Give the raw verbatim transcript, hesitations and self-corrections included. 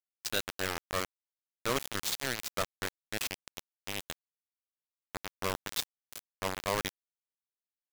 said there were those who are serious about their mission. Well, already